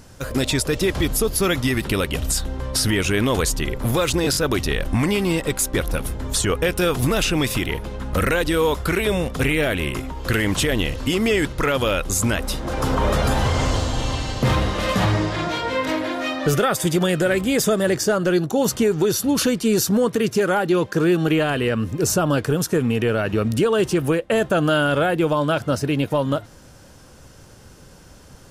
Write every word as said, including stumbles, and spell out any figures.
На частоте пятьсот сорок девять килогерц. Свежие новости, важные события, мнения экспертов. Все это в нашем эфире. Радио Крым Реалии. Крымчане имеют право знать. Здравствуйте, мои дорогие, с вами Александр Янковский. Вы слушаете и смотрите радио Крым Реалии. Самое крымское в мире радио. Делаете вы это на радиоволнах, на средних волнах.